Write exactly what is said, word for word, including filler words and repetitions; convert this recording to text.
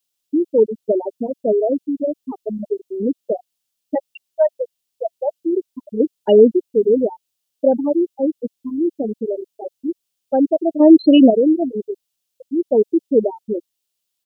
ही police दलाच्या चौऱ्याऐंशीव्या स्थापनेनिमित्त छत्तीसगड चंद्रपूर ठाणे आयोजित केलेल्या प्रभावी आणि उत्साही संचलनासाठी पंतप्रधान श्री नरेंद्र मोदी यांनी कौतुक केले आहे.